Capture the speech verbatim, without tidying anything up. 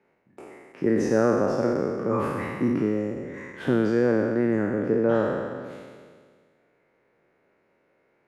que se va a pasar con el profe y que yo no sé a los nenes a cualquier lado.